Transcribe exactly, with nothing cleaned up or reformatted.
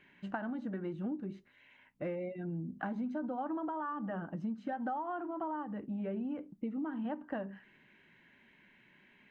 paramos de beber juntos, é, a gente adora uma balada, a gente adora uma balada. E aí teve uma época